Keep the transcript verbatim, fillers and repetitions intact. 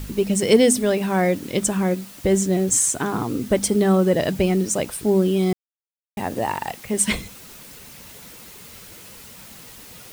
because it is really hard. It's a hard business, um, but to know that a band is like fully in, have that, because